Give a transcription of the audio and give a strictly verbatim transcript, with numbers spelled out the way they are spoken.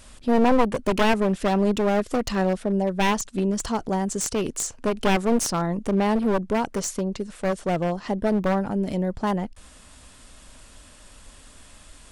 He remembered that the Gavrin family derived their title from their vast Venusthat lands estates, that Gavrin Sarn, the man who had brought this thing to the fourth level, had been born on the inner planet.